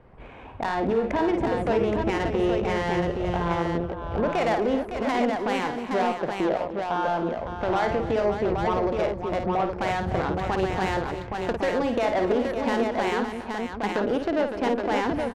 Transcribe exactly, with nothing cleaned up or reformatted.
Uh, you would come into the soybean canopy and um, look at at least ten plants throughout the field. Um, for larger fields, you would want to look at, at more plants, around twenty plants, but certainly get at least ten plants. And from each of those ten plants,